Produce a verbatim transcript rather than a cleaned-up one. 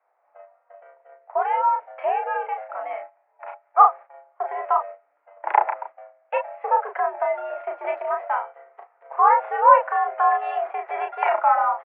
これはテーブルですかね。あ、外れた。え、すごく簡単に設置できました。これすごい簡単に設置できるから